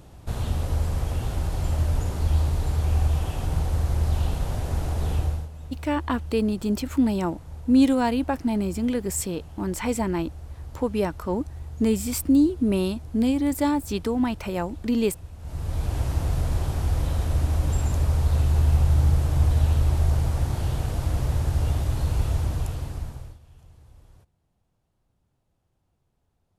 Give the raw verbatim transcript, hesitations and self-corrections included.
टिका आप्टेनि दिन्थिफुंनायाव मिरुआरि बाख्नायनायजों लोगोसे अनसायजानाय, फबियाखौ नैजिस्नि मे नैरोजा जिद' मायथाइयाव रिलिज